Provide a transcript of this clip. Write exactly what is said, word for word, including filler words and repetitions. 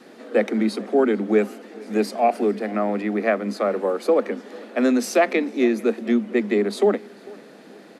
that can be supported with this offload technology we have inside of our silicon. And then the second is the Hadoop big data sorting.